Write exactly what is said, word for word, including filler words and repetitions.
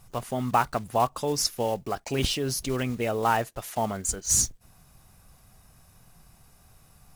perform backup vocals for Blacklicious during their live performances.